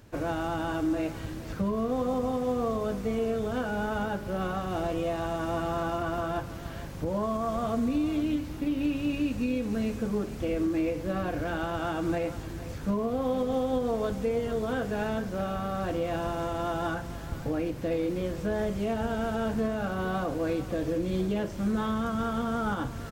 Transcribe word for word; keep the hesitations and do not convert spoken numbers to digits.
Рами сходила заря, поміж стрігими крутими горами сходила заря. Ой, то й не заряга, ой, то ж не ясна,